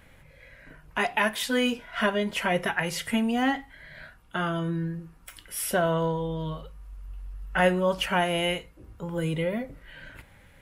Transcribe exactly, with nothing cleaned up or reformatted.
I actually haven't tried the ice cream yet, um, so I will try it later.